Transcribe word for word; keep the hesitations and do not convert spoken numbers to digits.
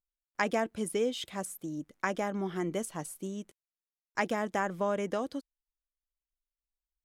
اگر پزشک هستید، اگر مهندس هستید، اگر در واردات و